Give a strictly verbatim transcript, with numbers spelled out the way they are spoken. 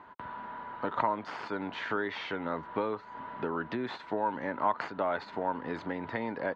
A concentration of both the reduced form and oxidized form is maintained at